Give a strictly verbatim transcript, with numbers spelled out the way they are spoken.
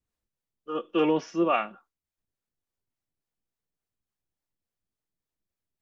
俄俄罗斯吧？